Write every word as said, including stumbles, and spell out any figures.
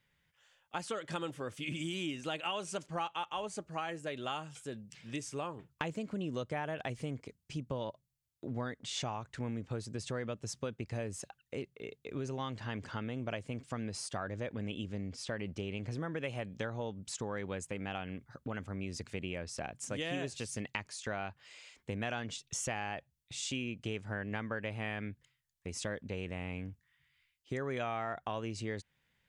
I saw it coming for a few years. Like I was surprised. I was surprised they lasted this long. I think when you look at it, I think people weren't shocked when we posted the story about the split because it, it, it was a long time coming. But I think from the start of it, when they even started dating, because remember they had their whole story was they met on her, one of her music video sets. Like yes. He was just an extra. They met on set. She gave her number to him. They start dating. Here we are, all these years.